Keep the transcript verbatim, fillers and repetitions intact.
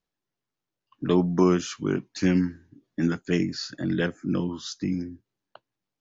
Low Bush whipped him in the face and left no sting.